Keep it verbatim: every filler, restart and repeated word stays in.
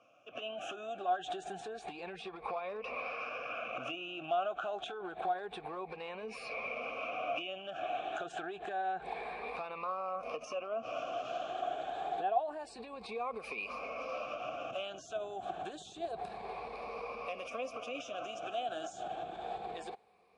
Shipping food large distances, the energy required, the monoculture required to grow bananas in Costa Rica, Panama, et cetera. That all has to do with geography. And so this ship and the transportation of these bananas is a